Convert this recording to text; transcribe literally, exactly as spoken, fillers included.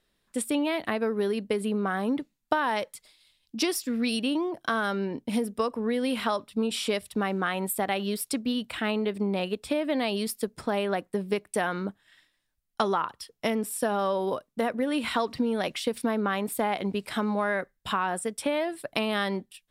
practicing it. I have a really busy mind, but just reading um, his book really helped me shift my mindset. I used to be kind of negative, and I used to play like the victim a lot. And so that really helped me like shift my mindset and become more positive. And